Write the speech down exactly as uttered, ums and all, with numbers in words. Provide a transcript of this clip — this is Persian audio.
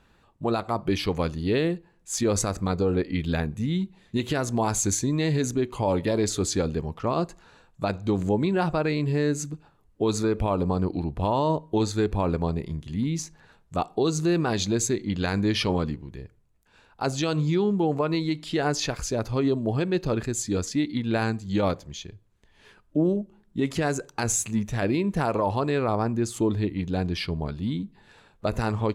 ملقب به شوالیه، سیاستمدار ایرلندی، یکی از مؤسسین حزب کارگر سوسیال دموکرات و دومین رهبر این حزب، عضو پارلمان اروپا، عضو پارلمان انگلیس و عضو مجلس ایرلند شمالی بوده. از جان هیوم به عنوان یکی از شخصیت‌های مهم تاریخ سیاسی ایرلند یاد میشه. او یکی از اصلی ترین طراحان روند صلح ایرلند شمالی و تنها